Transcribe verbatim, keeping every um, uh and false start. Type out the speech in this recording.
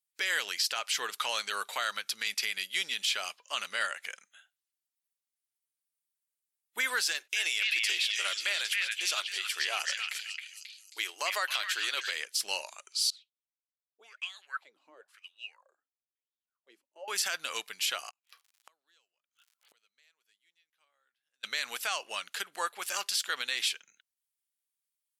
barely stopped short of calling the requirement to maintain a union shop un-American. We resent any imputation that our management is unpatriotic. We love our country and obey its laws. We are working hard for the war. We've always had an open shop, a real one, where the man with a union card and the man without one could work without discrimination.